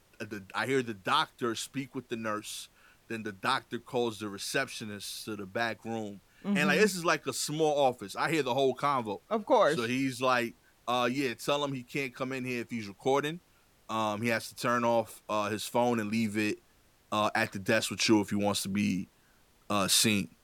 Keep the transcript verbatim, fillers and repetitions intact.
the, I hear the doctor speak with the nurse. Then the doctor calls the receptionist to the back room. Mm-hmm. And like this is like a small office. I hear the whole convo. Of course. So he's like, uh, yeah, tell him he can't come in here if he's recording. Um, he has to turn off uh, his phone and leave it uh, at the desk with you if he wants to be uh, seen.